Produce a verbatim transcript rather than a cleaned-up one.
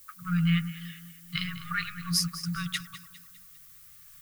böyle e, moralim bozuktu. Böyle çok